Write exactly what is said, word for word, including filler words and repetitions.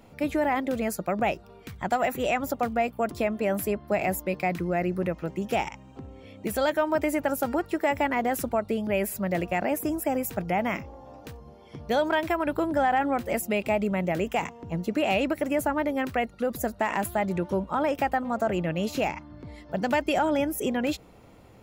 Kejuaraan Dunia Superbike atau F I M Superbike World Championship W S B K dua ribu dua puluh tiga. Di sela kompetisi tersebut juga akan ada supporting race Mandalika Racing Series perdana. Dalam rangka mendukung gelaran World S B K di Mandalika, M G P A bekerja sama dengan Pride Club serta Asta didukung oleh Ikatan Motor Indonesia. Bertempat di Orleans, Indonesia.